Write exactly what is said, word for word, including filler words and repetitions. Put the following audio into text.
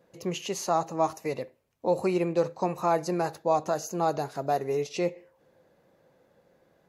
yetmiş iki saat vaxt verib. Oxu iyirmi dörd nöqtə com xarici mətbuatı istinadən xəbər verir ki,